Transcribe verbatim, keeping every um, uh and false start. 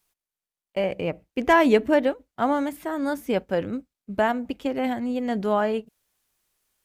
E, ya bir daha yaparım ama mesela nasıl yaparım? Ben bir kere hani yine doğaya